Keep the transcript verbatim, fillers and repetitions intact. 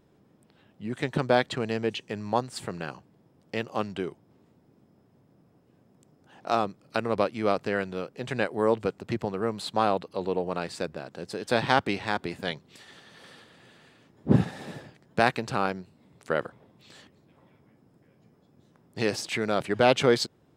You can come back to an image in months from now and undo. Um, I don't know about you out there in the internet world, but the people in the room smiled a little when I said that. It's a, it's a happy, happy thing. Back in time forever. Yes, true enough. Your bad choice.